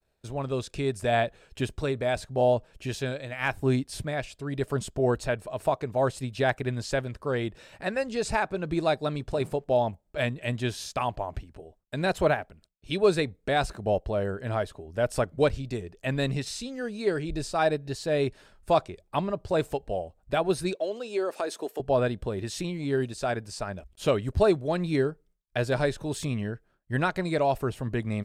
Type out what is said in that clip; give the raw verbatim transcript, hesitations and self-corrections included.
was one of those kids that just played basketball, just a, an athlete, smashed three different sports, had a fucking varsity jacket in the seventh grade, and then just happened to be like, let me play football and, and, and just stomp on people. And that's what happened. He was a basketball player in high school. That's like what he did. And then his senior year, he decided to say, fuck it, I'm going to play football. That was the only year of high school football that he played. His senior year, he decided to sign up. So you play one year as a high school senior. You're not going to get offers from big name